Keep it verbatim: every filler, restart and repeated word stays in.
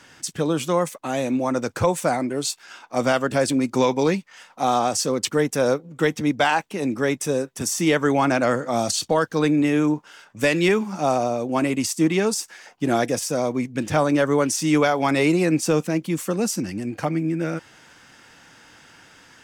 It's Pillersdorf. I am one of the co-founders of Advertising Week globally. Uh, so it's great to great to be back and great to to see everyone at our uh, sparkling new venue, uh, one eighty Studios. You know, I guess uh, we've been telling everyone, see you at one eighty. And so thank you for listening and coming in. Uh,